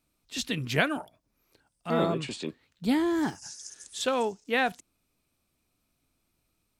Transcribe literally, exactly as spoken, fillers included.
just in general. Oh, um, interesting. Yeah. So, yeah.